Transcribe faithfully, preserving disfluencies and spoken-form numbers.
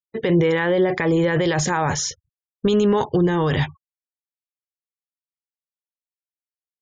dependerá de la calidad de las habas, mínimo una hora.